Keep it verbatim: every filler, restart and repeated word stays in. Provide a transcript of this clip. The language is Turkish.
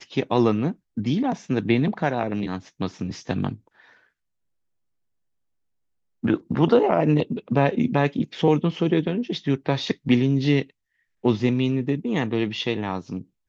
yetki alanı değil aslında benim kararımı yansıtmasını istemem. Bu bu da yani bel- belki ilk sorduğun soruya dönünce işte yurttaşlık bilinci o zemini dedin ya böyle bir şey lazım.